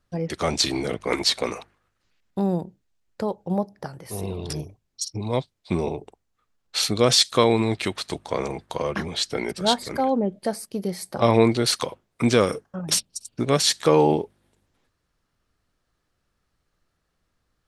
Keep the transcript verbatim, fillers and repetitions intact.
あれ、て感じになる感じかな。うん、と思ったんでうすよね。ん。スマップの菅氏顔の曲とかなんかありあ、ましたね、確かね。東顔めっちゃ好きでしあ、た。本当ですか。じゃあ、はい。菅氏顔